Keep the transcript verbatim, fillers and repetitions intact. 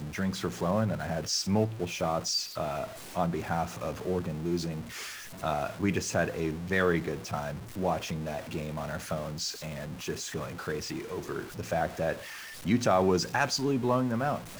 drinks were flowing, and I had multiple shots uh, on behalf of Oregon losing. Uh, we just had a very good time watching that game on our phones and just going crazy over the fact that Utah was absolutely blowing them out.